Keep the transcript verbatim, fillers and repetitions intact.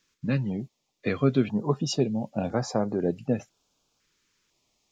Nanyue est redevenu officiellement un vassal de la dynastie.